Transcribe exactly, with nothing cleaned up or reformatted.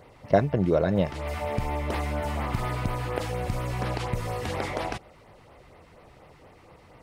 dan penjualannya.